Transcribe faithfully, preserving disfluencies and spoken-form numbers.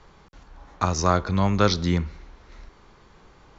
а за окном дожди